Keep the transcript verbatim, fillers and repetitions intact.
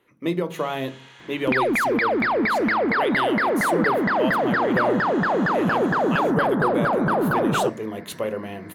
maybe I'll try it. Maybe I'll wait and see what other people are saying. But right now, it's sort of off my radar. And I would, I would rather go back and like, finish something like Spider-Man